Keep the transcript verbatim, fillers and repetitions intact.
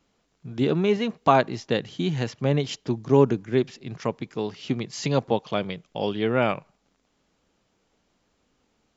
The amazing part is that he has managed to grow the grapes in tropical humid Singapore climate all year round